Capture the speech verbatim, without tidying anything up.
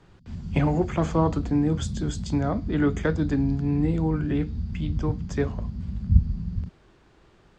Et on groupe l'amphibole des Neopstina et le clade des Neolepidoptera.